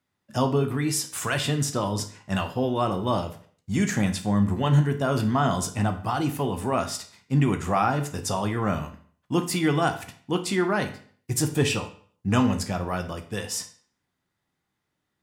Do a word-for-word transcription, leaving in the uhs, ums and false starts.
elbow grease, fresh installs, and a whole lot of love, you transformed one hundred thousand miles and a body full of rust into a drive that's all your own. Look to your left. Look to your right. It's official. No one's got a ride like this.